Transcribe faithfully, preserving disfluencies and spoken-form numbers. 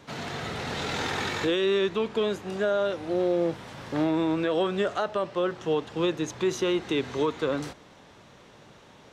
Et donc on, a, on, on est revenu à Paimpol pour trouver des spécialités bretonnes.